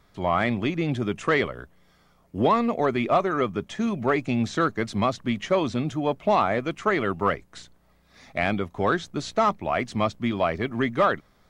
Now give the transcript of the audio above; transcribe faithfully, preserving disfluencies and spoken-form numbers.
line leading to the trailer, one or the other of the two braking circuits must be chosen to apply the trailer brakes. And, of course, the stop lights must be lighted regardless.